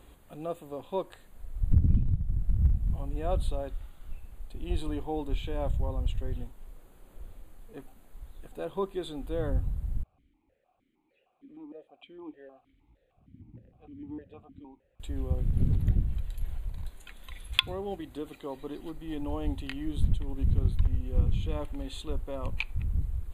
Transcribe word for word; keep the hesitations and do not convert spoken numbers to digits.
enough of a hook on the outside to easily hold the shaft while I'm straightening. If, if that hook isn't there, you don't have enough material here, it'll be very difficult to, uh, or it won't be difficult, but it would be annoying to use the tool because the uh, shaft may slip out.